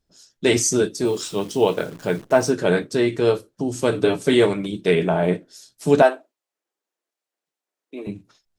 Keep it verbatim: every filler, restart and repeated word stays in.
类似就合作的，可但是可能这一个部分的费用你得来负担。嗯，